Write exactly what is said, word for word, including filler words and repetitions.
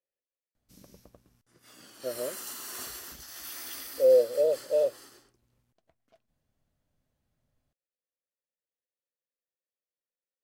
Hı hı. Oh oh oh.